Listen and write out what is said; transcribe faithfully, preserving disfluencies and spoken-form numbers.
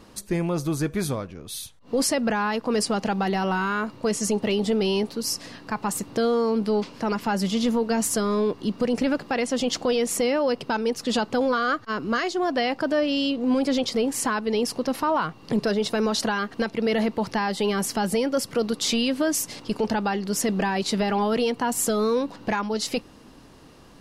Os temas dos episódios. O Sebrae começou a trabalhar lá com esses empreendimentos, capacitando, está na fase de divulgação e, por incrível que pareça, a gente conheceu equipamentos que já estão lá há mais de uma década e muita gente nem sabe, nem escuta falar. Então a gente vai mostrar na primeira reportagem as fazendas produtivas que, com o trabalho do Sebrae, tiveram a orientação para modificar